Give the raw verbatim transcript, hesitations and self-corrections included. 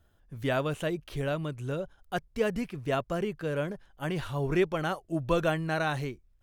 व्यावसायिक खेळामधलं अत्याधिक व्यापारीकरण आणि हावरेपणा उबग आणणारा आहे.